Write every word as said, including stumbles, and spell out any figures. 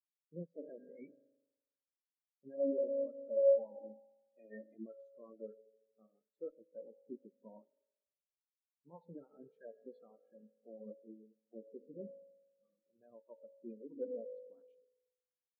That's what has eight. And that only has a much better quality and a much stronger uh, surface that will keep it going. I'm also going to uncheck this option for the electricity, um, and that will help us be a little bit less splashy.